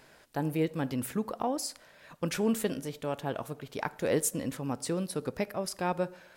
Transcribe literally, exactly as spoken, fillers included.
Dann wählt man den Flug aus und schon finden sich dort halt auch wirklich die aktuellsten Informationen zur Gepäckausgabe